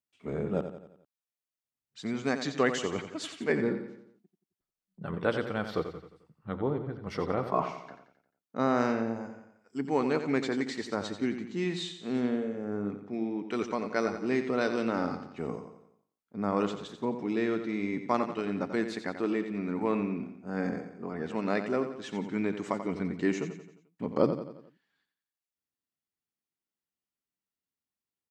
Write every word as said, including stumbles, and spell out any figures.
Συνήθως δεν αξίζει το έξοδο. Να μιλάς για τον εαυτό του. Εγώ είμαι δημοσιογράφος. Λοιπόν, έχουμε εξελίξει και στα security keys που τέλος πάντων καλά. Λέει τώρα εδώ ένα τέτοιο ένα ωραίο στατιστικό που λέει ότι πάνω από το ενενήντα πέντε τοις εκατό λέει των ενεργών ε, λογαριασμών iCloud χρησιμοποιούν two-factor authentication. Not bad.